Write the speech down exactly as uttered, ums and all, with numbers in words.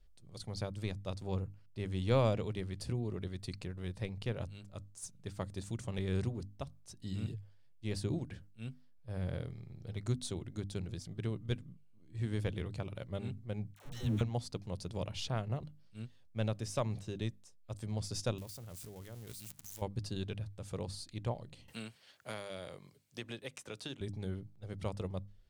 vad ska man säga, att veta att vår, det vi gör och det vi tror och det vi tycker och det vi tänker, att, mm. att det faktiskt fortfarande är rotat i mm. Jesu ord. Mm. Eh, eller Guds ord, Guds undervisning, beror, ber, hur vi väljer att kalla det. Men, mm. men Bibeln måste på något sätt vara kärnan. Mm. Men att det samtidigt, att vi måste ställa oss den här frågan just, vad betyder detta för oss idag? Mm. Eh, det blir extra tydligt nu när vi pratar om att